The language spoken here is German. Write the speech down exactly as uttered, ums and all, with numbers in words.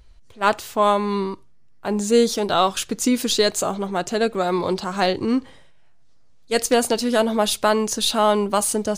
Plattformen an sich und auch spezifisch jetzt auch nochmal Telegram unterhalten. Jetzt wäre es natürlich auch nochmal spannend zu schauen, was sind das